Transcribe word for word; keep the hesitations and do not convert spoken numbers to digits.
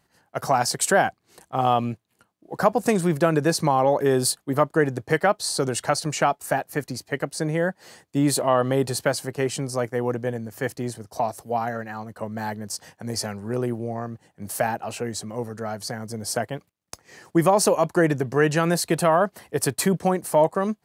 a classic Strat. Um, a couple things we've done to this model is we've upgraded the pickups, so there's custom shop Fat fifties pickups in here. These are made to specifications like they would have been in the fifties with cloth wire and Alnico magnets, and they sound really warm and fat. I'll show you some overdrive sounds in a second. We've also upgraded the bridge on this guitar. It's a two-point fulcrum,